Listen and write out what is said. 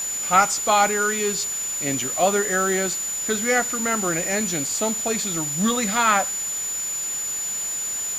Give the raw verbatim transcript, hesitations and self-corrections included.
hotspot areas and your other areas, because we have to remember in an engine, some places are really hot